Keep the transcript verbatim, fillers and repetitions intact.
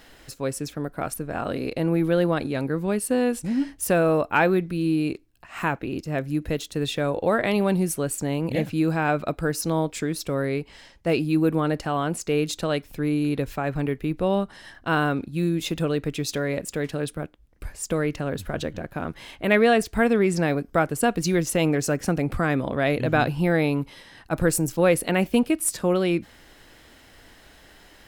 voices from across the valley, and we really want younger voices. Mm-hmm. So I would be happy to have you pitch to the show, or anyone who's listening, yeah. if you have a personal true story that you would want to tell on stage to like three to five hundred people, um, you should totally pitch your story at storytellers Pro- storytellers project dot com. And I realized part of the reason I brought this up is you were saying there's like something primal, right? Mm-hmm. About hearing a person's voice. And I think it's totally